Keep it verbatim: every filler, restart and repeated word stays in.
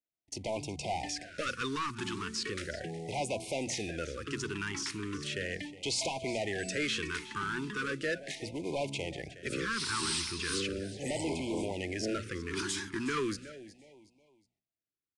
It's a daunting task. But I love the Gillette Skin Guard. It has that fence in the middle. It gives it a nice, smooth shave. Just stopping that irritation, that burn that I get, is really life-changing. If you have allergy congestion, muddling through your morning is nothing new. Your nose